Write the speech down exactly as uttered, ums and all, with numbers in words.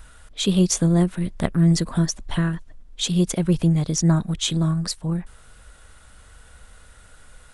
She hates the leveret that runs across the path. She hates everything that is not what she longs for.